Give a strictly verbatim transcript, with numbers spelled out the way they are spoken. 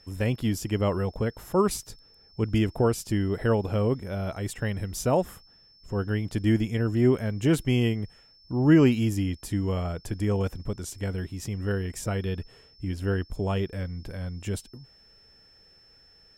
thank yous to give out real quick. First would be, of course, to Harold Hogue, uh, Ice Train himself, for agreeing to do the interview and just being really easy to uh, to deal with and put this together. He seemed very excited. He was very polite and and just